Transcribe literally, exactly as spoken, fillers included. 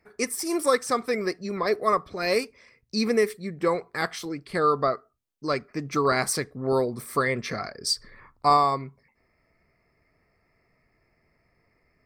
it seems like something that you might want to play, even if you don't actually care about like the Jurassic World franchise. Um,